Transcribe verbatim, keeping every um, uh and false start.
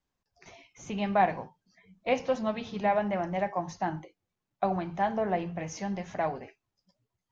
Sin embargo, estos no vigilaban de manera constante, aumentando la impresión de fraude.